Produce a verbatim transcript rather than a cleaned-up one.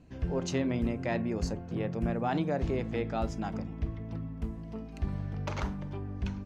और छः महीने कैद भी हो सकती है। तो मेहरबानी करके फेक कॉल्स ना करें।